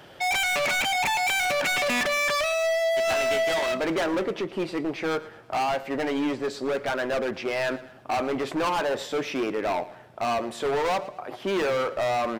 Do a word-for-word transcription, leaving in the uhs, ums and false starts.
But again, look at your key signature uh, if you're going to use this lick on another jam, um, and just know how to associate it all. Um, so we're up here, um,